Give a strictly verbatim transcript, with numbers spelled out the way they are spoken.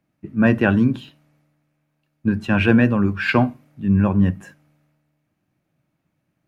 Maeterlinck ne tient jamais dans le champ d'une lorgnette.